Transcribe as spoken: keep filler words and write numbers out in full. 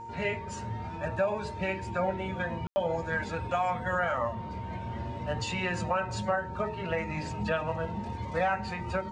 pigs, and those pigs don't even know there's a dog around. And she is one smart cookie, ladies and gentlemen. We actually took